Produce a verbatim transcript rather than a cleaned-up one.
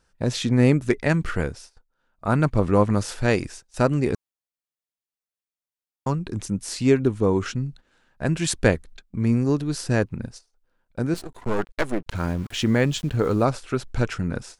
As she named the Empress, Anna Pavlovna's face suddenly assumed in sincere devotion and respect mingled with sadness, and this occurred every time she mentioned her illustrious patroness,